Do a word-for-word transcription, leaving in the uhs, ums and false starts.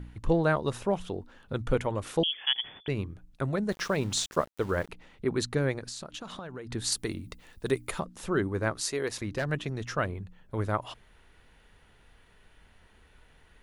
He pulled out the throttle and put on a full steam, and when the train struck the wreck, it was going at such a high rate of speed that it cut through without seriously damaging the train and without